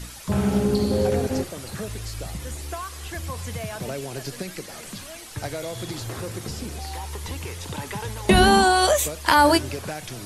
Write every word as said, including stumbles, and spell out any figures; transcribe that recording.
I got a tip on the perfect stock. The stock tripled today. Well, I wanted to think about it. I got offered these perfect seats. Got the tickets, but I gotta know. But I didn't get back to him.